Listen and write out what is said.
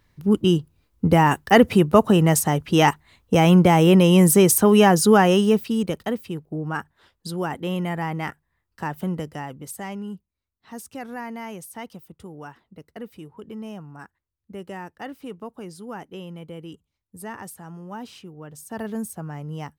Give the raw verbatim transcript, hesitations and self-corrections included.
buɗe da ƙarfe bakwai na safiya, yayin da yanayin zai sauya zuwa yayyafi da ƙarfe goma zuwa ɗaya na rana, kafin daga bisani hasken rana ya sake fitowa da ƙarfe huɗu na yamma. Daga ƙarfe bakwai zuwa ɗaya na dare za a samu washewar sararin samaniya.